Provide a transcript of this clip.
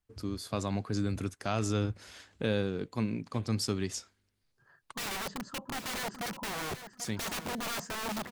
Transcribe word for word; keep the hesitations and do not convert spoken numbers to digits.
Tu se faz alguma coisa dentro de casa, eh, con- conta-me sobre isso. Olha, deixa-me só perguntar essa coisa. Sim.